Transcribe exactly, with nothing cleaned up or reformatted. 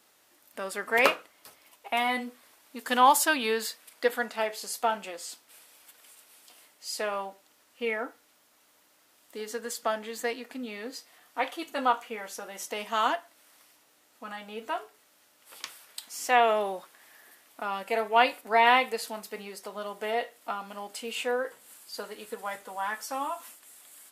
Those are great. And you can also use different types of sponges. So here, these are the sponges that you can use. I keep them up here so they stay hot when I need them. So uh, get a white rag. This one's been used a little bit, um, an old t-shirt, so that you could wipe the wax off.